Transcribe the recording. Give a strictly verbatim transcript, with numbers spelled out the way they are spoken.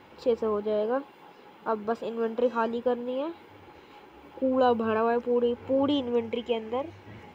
अच्छे से हो जाएगा। अब बस इन्वेंट्री खाली करनी है। कूड़ा भरा हुआ है पूरी पूरी इन्वेंट्री के अंदर।